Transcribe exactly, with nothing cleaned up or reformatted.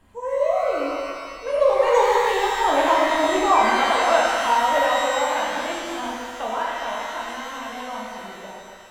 ไม่รู้ไม่รู้จริงๆว่าเลยค่ะคุณที่บอกนะแต่ว่าช้าไปแล้วเพราะว่าไม่ได้ช้าแต่ว่าแต่ว่าครั้งหน้าแน่นอนค่ะ